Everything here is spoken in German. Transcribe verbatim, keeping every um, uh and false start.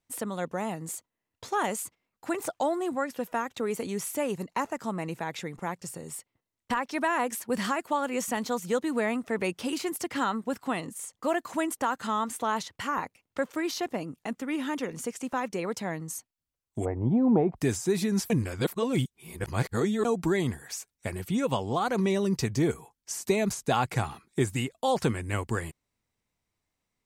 similar brands. Plus, Quince only works with factories that use safe and ethical manufacturing practices. Pack your bags with high-quality essentials you'll be wearing for vacations to come with Quince. Go to quince.com slash pack for free shipping and three sixty-five day returns. When you make decisions for another fully, you're no-brainers. And if you have a lot of mailing to do, Stamps dot com is the ultimate no-brainer.